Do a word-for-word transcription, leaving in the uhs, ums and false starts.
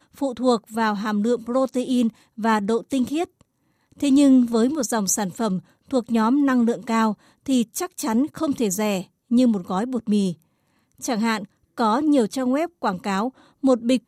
phụ thuộc vào hàm lượng protein và độ tinh khiết. Thế nhưng với một dòng sản phẩm thuộc nhóm năng lượng cao thì chắc chắn không thể rẻ như một gói bột mì. Chẳng hạn, có nhiều trang web quảng cáo một bịch